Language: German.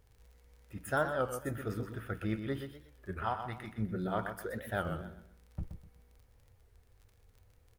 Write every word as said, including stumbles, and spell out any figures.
Die Zahnärztin versuchte vergeblich, den hartnäckigen Belag zu entfernen.